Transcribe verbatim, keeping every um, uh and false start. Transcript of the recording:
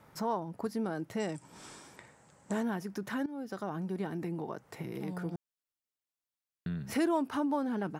그래서 코지마한테 나는 아직도 타노 여자가 완결이 안 된 것 같아. 어. 그러면 음. 새로운 판본을 하나